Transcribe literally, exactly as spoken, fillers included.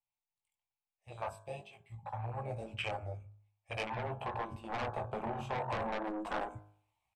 È la specie più comune del genere ed è molto coltivata per uso ornamentale.